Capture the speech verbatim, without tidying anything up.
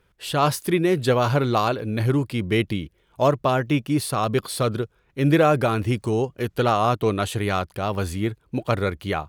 شاستری نے جواہر لعل نہرو کی بیٹی اور پارٹی کی سابق صدر اندرا گاندھی کو اطلاعات و نشریات کا وزیر مقرر کیا۔